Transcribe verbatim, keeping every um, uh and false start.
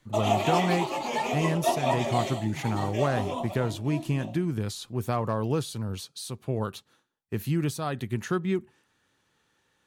Then donate and send a contribution our way, because we can't do this without our listeners' support. If you decide to contribute,